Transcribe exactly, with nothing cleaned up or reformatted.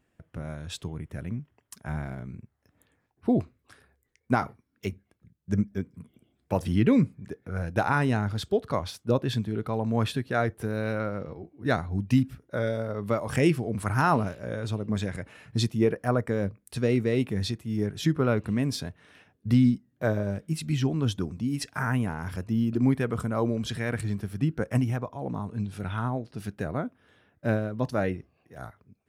uh, storytelling. Um, Oeh. Nou, ik, de, de, wat we hier doen, de, uh, de Aanjagers podcast, dat is natuurlijk al een mooi stukje uit uh, ja, hoe diep uh, we geven om verhalen, uh, zal ik maar zeggen. Er zitten hier elke twee weken zitten hier superleuke mensen die uh, iets bijzonders doen, die iets aanjagen, die de moeite hebben genomen om zich ergens in te verdiepen. En die hebben allemaal een verhaal te vertellen, uh, wat wij ja,